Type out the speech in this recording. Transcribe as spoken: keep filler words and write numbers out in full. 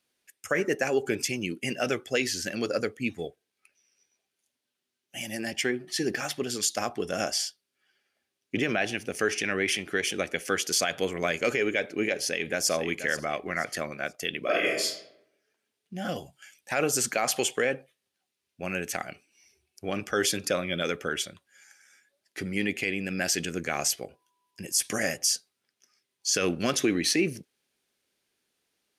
Pray that that will continue in other places and with other people. Man, isn't that true? See, the gospel doesn't stop with us. Could you imagine if the first generation Christians, like the first disciples, were like, okay, we got we got saved. That's all saved, we care about. We're not telling that to anybody else. No. How does this gospel spread? One at a time. One person telling another person, communicating the message of the gospel, and it spreads. So once we receive